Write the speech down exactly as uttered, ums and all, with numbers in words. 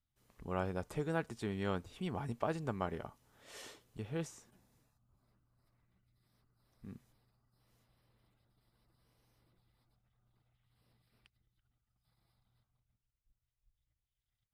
뭐라 해야 되나, 퇴근할 때쯤이면 힘이 많이 빠진단 말이야. 이게 헬스, 음,